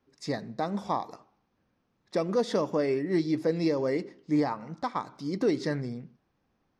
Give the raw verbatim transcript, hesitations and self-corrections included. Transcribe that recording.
简单化了。整个社会日益分裂为两大敌对阵营，